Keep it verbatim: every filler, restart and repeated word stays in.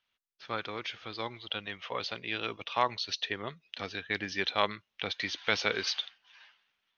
Zwei deutsche Versorgungsunternehmen veräußern ihre Übertragungssysteme, da sie realisiert haben, dass dies besser ist.